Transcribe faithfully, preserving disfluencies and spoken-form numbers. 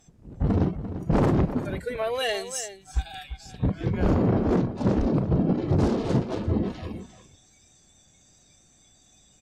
Gotta clean my lens. There you go.